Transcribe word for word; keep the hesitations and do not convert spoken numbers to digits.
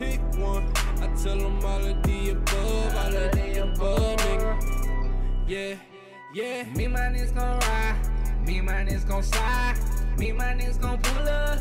Pick one, I tell them all of the above, all of the above, nigga. Yeah, yeah. Me and my niggas gon' ride, me and my niggas gon' slide, me and my niggas gon' pull up.